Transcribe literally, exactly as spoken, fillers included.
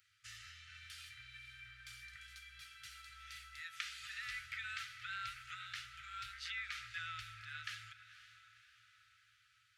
If you think about the world you know doesn't matter.